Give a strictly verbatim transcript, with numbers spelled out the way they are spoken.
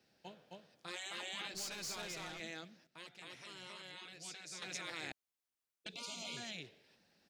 I am what it says I am. I can have what it says I am. Today,